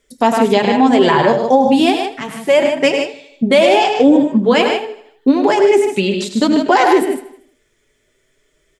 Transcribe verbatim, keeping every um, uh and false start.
espacio ya remodelado, o bien hacerte de un buen, un buen speech donde puedas